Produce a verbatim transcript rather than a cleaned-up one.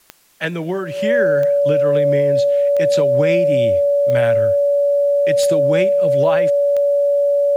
And the word here literally means it's a weighty matter. It's the weight of life